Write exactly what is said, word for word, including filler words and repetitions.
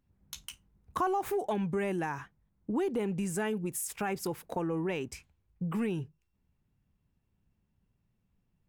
Colorful umbrella wey dem design with stripes of color red, green